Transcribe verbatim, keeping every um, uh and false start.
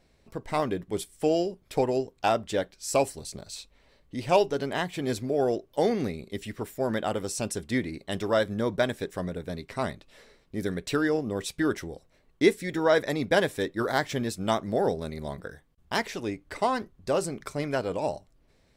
propounded was full, total, abject selflessness. He held that an action is moral only if you perform it out of a sense of duty and derive no benefit from it of any kind, neither material nor spiritual. If you derive any benefit, your action is not moral any longer. Actually, Kant doesn't claim that at all.